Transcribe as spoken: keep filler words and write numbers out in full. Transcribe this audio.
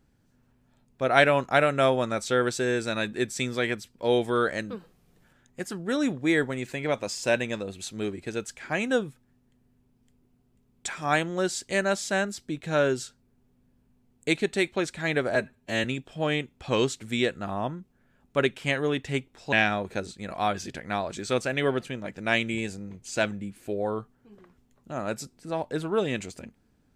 But I don't I don't know when that service is, and I, it seems like it's over. And mm. it's really weird when you think about the setting of this movie, because it's kind of timeless in a sense, because it could take place kind of at any point post-Vietnam, but it can't really take place now because, you know, obviously technology. So it's anywhere between like the nineties and seventy-four. Mm-hmm. No, it's it's, all, it's really interesting.